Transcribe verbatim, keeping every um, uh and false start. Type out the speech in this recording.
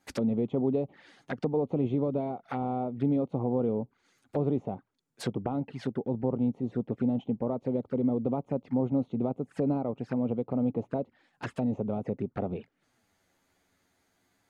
kto nevie, čo bude. Tak to bolo celý život a, a vždy mi oco hovoril, pozri sa, sú tu banky, sú tu odborníci, sú tu finanční poradcovia, ktorí majú dvadsať možností, dvadsať scenárov, čo sa môže v ekonomike stať a stane sa dvadsiaty prvý